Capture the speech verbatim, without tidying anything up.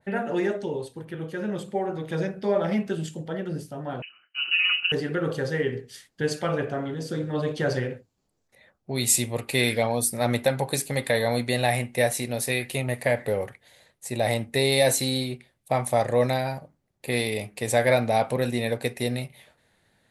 general odia a todos, porque lo que hacen los pobres, lo que hacen toda la gente, sus compañeros está mal. Le sirve lo que hace él. Entonces, parce, también estoy, no sé qué hacer. Uy, sí, porque digamos, a mí tampoco es que me caiga muy bien la gente así, no sé quién me cae peor. Si la gente así fanfarrona, que, que es agrandada por el dinero que tiene,